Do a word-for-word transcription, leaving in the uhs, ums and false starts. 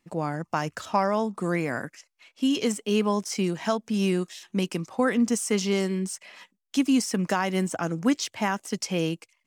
Jaguar by Carl Greer. He is able to help you make important decisions, give you some guidance on which path to take,